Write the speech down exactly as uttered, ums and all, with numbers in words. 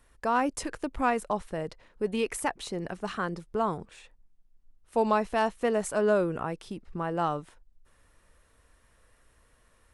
Guy took the prize offered, with the exception of the hand of Blanche. For my fair Phyllis alone I keep my love.